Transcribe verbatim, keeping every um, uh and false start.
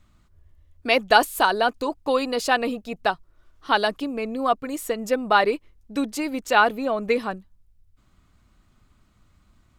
ਮੈਂ ਦਸ ਸਾਲਾਂ ਤੋਂ ਕੋਈ ਨਸ਼ਾ ਨਹੀਂ ਕੀਤਾ, ਹਾਲਾਂਕਿ ਮੈਨੂੰ ਆਪਣੀ ਸੰਜਮ ਬਾਰੇ ਦੂਜੇ ਵਿਚਾਰ ਵੀ ਆਉਂਦੇਹਨ।